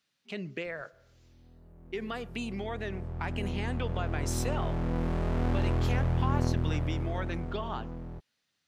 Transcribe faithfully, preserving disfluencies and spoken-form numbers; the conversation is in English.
can bear. It might be more than I can handle by myself, but it can't possibly be more than God